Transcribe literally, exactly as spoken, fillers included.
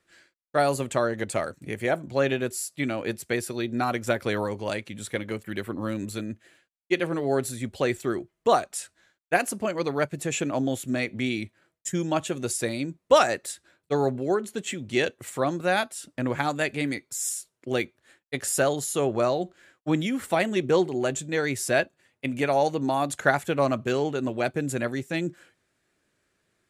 Trials of Tara-Gatar. If you haven't played it, it's, you know, it's basically not exactly a roguelike. You just kind of go through different rooms and get different awards as you play through. But that's the point where the repetition almost might be too much of the same. But the rewards that you get from that and how that game ex like excels so well, when you finally build a legendary set and get all the mods crafted on a build and the weapons and everything,